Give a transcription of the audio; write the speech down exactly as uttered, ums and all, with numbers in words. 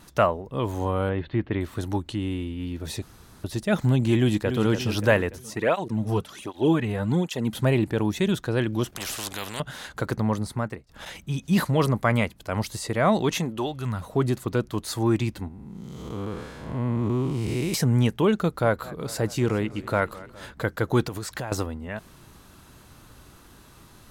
стал в, и в Твиттере, и в Фейсбуке, и во всех соцсетях, многие люди, которые люди, очень ждали этот сериал, ну вот, Хью Лори, Ануч, они посмотрели первую серию, сказали: господи, что за говно, как это можно смотреть? И их можно понять, потому что сериал очень долго находит вот этот вот свой ритм. Не только как сатира и как, как какое-то высказывание,